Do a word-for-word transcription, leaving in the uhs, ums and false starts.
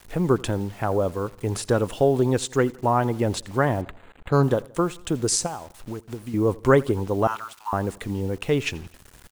Pemberton, however, instead of holding a straight line against Grant, turned at first to the south with the view of breaking the latter's line of communication.